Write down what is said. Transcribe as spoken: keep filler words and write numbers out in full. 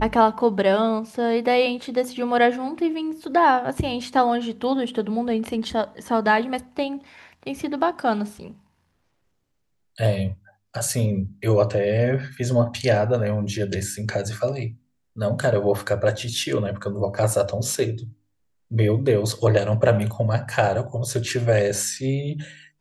aquela cobrança. E daí a gente decidiu morar junto e vir estudar. Assim, a gente tá longe de tudo, de todo mundo, a gente sente sa- saudade, mas tem, tem sido bacana, assim. É, assim, eu até fiz uma piada, né, um dia desses em casa e falei: Não, cara, eu vou ficar pra titio, né, porque eu não vou casar tão cedo. Meu Deus, olharam pra mim com uma cara como se eu tivesse